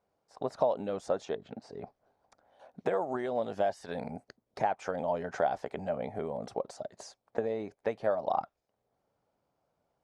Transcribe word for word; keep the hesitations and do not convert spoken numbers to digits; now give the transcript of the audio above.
So let's call it no such agency. They're real and invested in capturing all your traffic and knowing who owns what sites. They, they care a lot.